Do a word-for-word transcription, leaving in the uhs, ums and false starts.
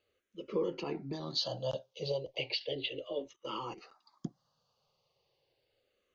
The prototype build center is an extension of the Hive.